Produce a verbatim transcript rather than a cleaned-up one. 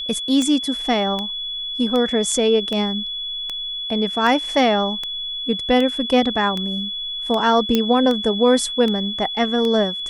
It's easy to fail, he heard her say again. And if I fail, you'd better forget about me, for I'll be one of the worst women that ever lived.